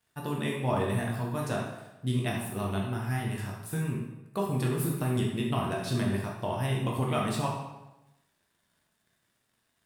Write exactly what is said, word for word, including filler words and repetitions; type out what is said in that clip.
การ์ตูนเองบ่อยเลยฮะเขาก็จะยิงแอดเหล่านั้นมาให้นะครับซึ่งก็คงจะรู้สึกตังหงิดนิดหน่อยแหละใช่ไหมนะครับต่อให้บางคนก็ไม่ชอบ